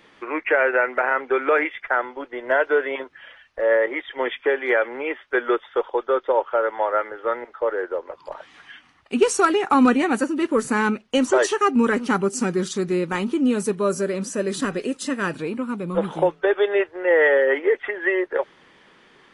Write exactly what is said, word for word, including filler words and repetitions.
رو کردن. به حمدالله هیچ کمبودی نداریم، هیچ مشکلی هم نیست. به لطف خدا تا آخر ماه رمضان این کار ادامه خواهد. یه سوال آماری هم ازتون بپرسم، امسال باید. چقدر مرکبات صادر شده و اینکه نیاز بازار امسال شب عید چقدره؟ این رو هم به ما میگید. خب ببینید یه چیزی